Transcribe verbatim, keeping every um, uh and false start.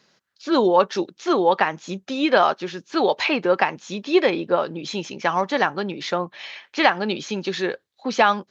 自我主自我感极低的，就是自我配得感极低的一个女性形象。然后这两个女生，这两个女性就是互相